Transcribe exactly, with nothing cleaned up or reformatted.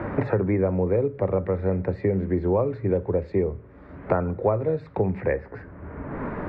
Servir de model per representacions visuals i decoració, tant quadres com frescs.